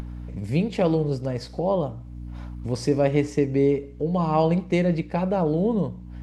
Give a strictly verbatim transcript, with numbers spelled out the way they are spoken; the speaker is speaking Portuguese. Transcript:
vinte alunos na escola, você vai receber uma aula inteira de cada aluno